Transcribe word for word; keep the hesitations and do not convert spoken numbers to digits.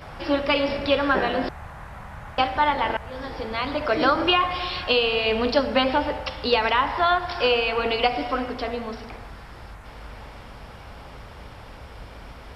Zulka, yo quiero mandarle un saludo para la Radio Nacional de Colombia. Eh, muchos besos y abrazos. Eh, bueno, y gracias por escuchar mi música.